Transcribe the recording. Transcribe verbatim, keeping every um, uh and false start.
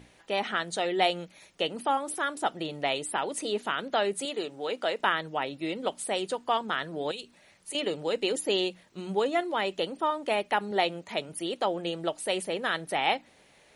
嘅限聚令，警方三十年嚟首次反對支聯會舉辦維園六四燭光晚會。支聯會表示唔會因為警方嘅禁令停止悼念六四死難者。